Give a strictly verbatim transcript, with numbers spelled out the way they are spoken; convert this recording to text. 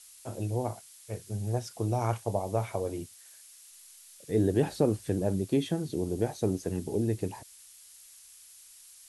أ اللي هو أ الناس كلّها عارفة بعضها حواليه. اللي بيحصل في الapplications واللي بيحصل زي ما باقول لِك الح